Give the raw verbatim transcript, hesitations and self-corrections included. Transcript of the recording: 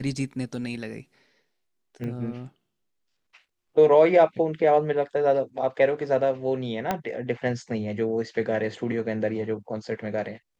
अरिजीत ने तो नहीं लगाई। हम्म हम्म। तो तो रॉय आपको उनकी आवाज में लगता है ज्यादा, आप कह रहे हो कि ज्यादा वो नहीं है ना, डिफरेंस नहीं है जो वो इस पे गा रहे हैं स्टूडियो के अंदर या जो कॉन्सर्ट में गा रहे हैं।